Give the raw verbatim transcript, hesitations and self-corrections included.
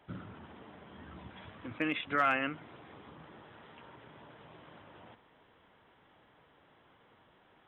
and finish drying.